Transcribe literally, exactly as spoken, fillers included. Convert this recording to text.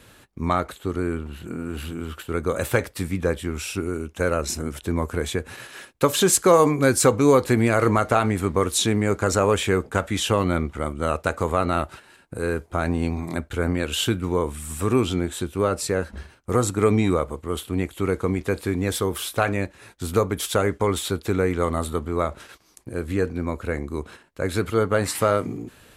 ma, który, którego efekty widać już teraz w tym okresie. To wszystko, co było tymi armatami wyborczymi, okazało się kapiszonem, prawda? Atakowana pani premier Szydło w różnych sytuacjach rozgromiła po prostu. Niektóre komitety nie są w stanie zdobyć w całej Polsce tyle, ile ona zdobyła w jednym okręgu. Także, proszę państwa,